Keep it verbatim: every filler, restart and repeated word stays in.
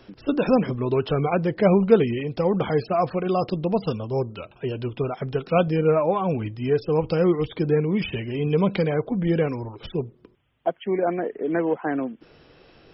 saddexdan xubnood oo jaamacadda ka howlgelayay inta u dhaxaysa afar ilaa toddoba sannadood ayaa doctor Cabdiqaadir oo aan weydiiyey sababta ay u cuskadeen uu sheegay in nimankani ay ku biireen urur cusub. Actually, ana inagu waxaynu